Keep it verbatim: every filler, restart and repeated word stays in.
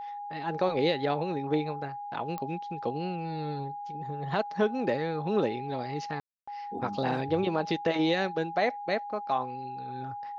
Anh có nghĩ là do huấn luyện viên không ta? Ổng cũng cũng hết hứng để huấn luyện rồi hay sao? Hoặc là giống như Man City á, bên Pep Pep có còn